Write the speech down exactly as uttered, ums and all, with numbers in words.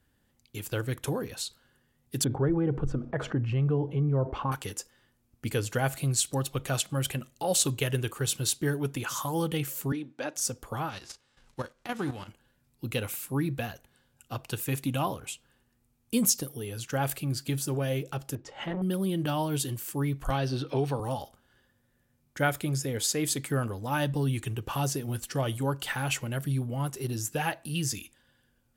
if they're victorious. It's a great way to put some extra jingle in your pocket because DraftKings Sportsbook customers can also get in the Christmas spirit with the holiday free bet surprise, where everyone will get a free bet up to fifty dollars instantly, as DraftKings gives away up to ten million dollars in free prizes overall. DraftKings, they are safe, secure, and reliable. You can deposit and withdraw your cash whenever you want. It is that easy.